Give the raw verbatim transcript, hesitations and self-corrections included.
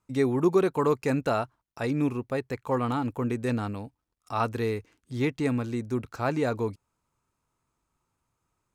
ಗೆ ಉಡುಗೊರೆ ಕೊಡೋಕ್ಕೇಂತ ಐನೂರ್ ರುಪಾಯ್ ತೆಕ್ಕೊಳಣ ಅನ್ಕೊಂಡಿದ್ದೆ ನಾನು, ಆದ್ರೆ ಎ.ಟಿ.ಎಂ.ಅಲ್ಲಿ ದುಡ್ಡ್ ಖಾಲಿ ಆಗೋಗಿದೆ.